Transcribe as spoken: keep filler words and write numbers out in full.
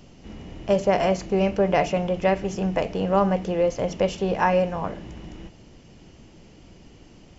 as well as queuing production the drive is impacting raw materials especially iron ore